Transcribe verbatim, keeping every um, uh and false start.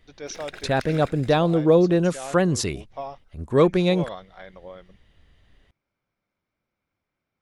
tapping up and down the road in a frenzy and groping and